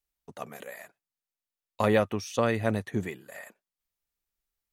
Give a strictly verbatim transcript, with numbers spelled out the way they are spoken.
mereen. Ajatus sai hänet hyvilleen.